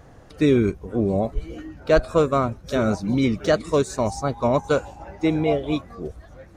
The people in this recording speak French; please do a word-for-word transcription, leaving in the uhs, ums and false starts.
T E Rouen, quatre-vingt-quinze mille quatre cent cinquante Téméricourt